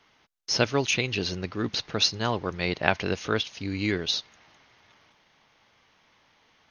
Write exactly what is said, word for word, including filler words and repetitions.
Several changes in the group's personnel were made after the first few years.